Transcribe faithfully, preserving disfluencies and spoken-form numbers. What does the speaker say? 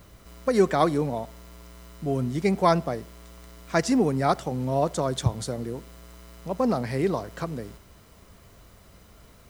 不要攪擾我，門已經關閉，孩子們也同我在床上了，我不能起來給你。